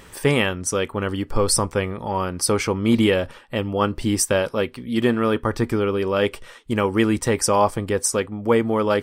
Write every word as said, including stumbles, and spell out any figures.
fans, like whenever you post something on social media and one piece that like you didn't really particularly like, you know, really takes off and gets like way more likes